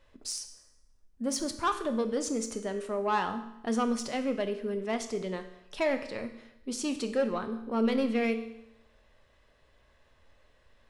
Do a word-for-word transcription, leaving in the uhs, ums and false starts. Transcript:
This was profitable business to them for a while, as almost everybody who invested in a character received a good one, while many very